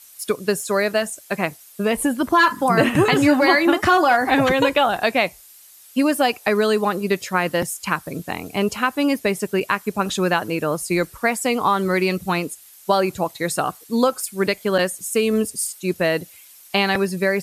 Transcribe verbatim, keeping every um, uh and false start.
sto- the story of this? Okay. This is the platform and you're wearing the color. I'm wearing the color. Okay. He was like, I really want you to try this tapping thing. And tapping is basically acupuncture without needles. So you're pressing on meridian points while you talk to yourself. Looks ridiculous, seems stupid. And I was very